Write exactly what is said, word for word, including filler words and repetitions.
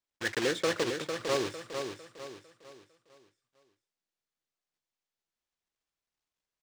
لكن ماليش علاقة بالطبخ خالص.